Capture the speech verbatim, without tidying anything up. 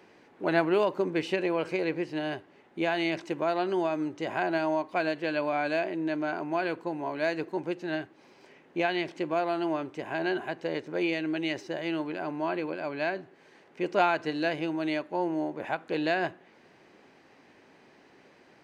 ونبلوكم بالشر والخير فتنة، يعني اختبارا وامتحانا. وقال جل وعلا إنما أموالكم وأولادكم فتنة، يعني اختبارا وامتحانا حتى يتبين من يستعين بالأموال والأولاد في طاعة الله ومن يقوم بحق الله